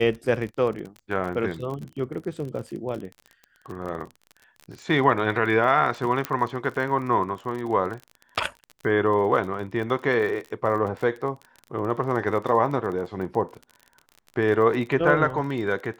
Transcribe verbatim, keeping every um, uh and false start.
eh, territorio. Ya Pero entiendo. son, yo creo que son casi iguales. Claro. Sí, bueno, en realidad, según la información que tengo, no, no son iguales. Pero bueno, entiendo que eh, para los efectos, bueno, una persona que está trabajando en realidad eso no importa. Pero, ¿y qué No, tal la no. comida? ¿Qué